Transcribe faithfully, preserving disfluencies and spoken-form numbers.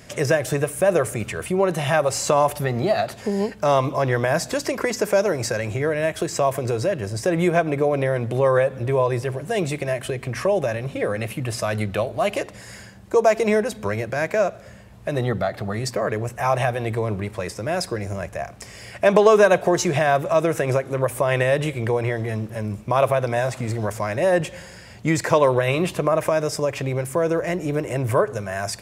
is actually the feather feature. If you wanted to have a soft vignette mm-hmm. um, on your mask, just increase the feathering setting here and it actually softens those edges. Instead of you having to go in there and blur it and do all these different things, you can actually control that in here. And if you decide you don't like it, go back in here, just bring it back up, and then you're back to where you started without having to go and replace the mask or anything like that. And below that, of course, you have other things like the Refine Edge. You can go in here and, and modify the mask using Refine Edge, use Color Range to modify the selection even further, and even invert the mask